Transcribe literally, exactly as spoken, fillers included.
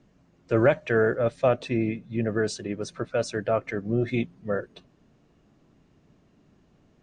The rector of Fatih University was Professor Doctor Muhit Mert.